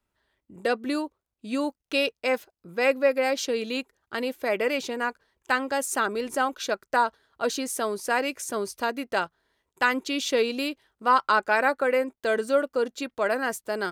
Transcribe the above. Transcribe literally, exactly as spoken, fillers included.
W you K F वेगवेगळ्या शैलींक आनी फेडरेशनाक तांकां सामील जावंक शकता अशी संवसारीक संस्था दिता, तांची शैली वा आकारा कडेन तडजोड करची पडनासतना.